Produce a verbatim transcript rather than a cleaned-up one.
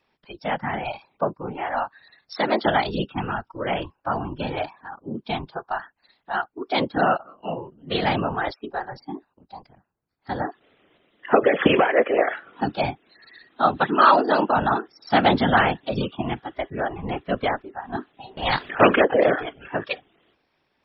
ဖိတ်ကြားထားတဲ့ပုဂ္ဂိုလ်ကတော့ဆယ်မင်းတော်လှန်ရေးခင်းမှာကိုယ်တိုင်ပါဝင်ခဲ့တဲ့ဦးတန်းထွတ်ပါဦးတန်းထွတ်ဟိုလေးလိုက်ပေါ်မှာရှိပါလားဆင်ဦးတန်းထွတ်ဟုတ်လားဟုတ်ကဲ့ရှိပါတယ်ခင်ဗျာဟုတ်ကဲ့ဟောပထမဆုံးပေါ့နော်ဆယ်မင်းတော်လှန်ရေးခင်းနဲ့ပတ်သက်ပြီးတော့နည်းနည်းပြောပြပေးပါနော်ဟုတ်ကဲ့ဟုတ်ကဲ့